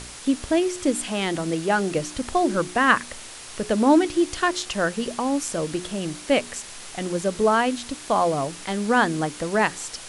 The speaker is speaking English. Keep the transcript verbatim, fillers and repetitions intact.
He placed his hand on the youngest to pull her back, but the moment he touched her, he also became fixed, and was obliged to follow and run like the rest.